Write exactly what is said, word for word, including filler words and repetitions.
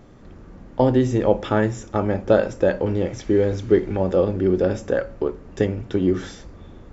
all this he opines are methods that only experienced brick model builders that would think to use